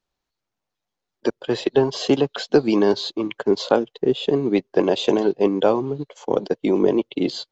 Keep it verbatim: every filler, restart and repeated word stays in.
The President selects the winners in consultation with the National Endowment for the Humanities.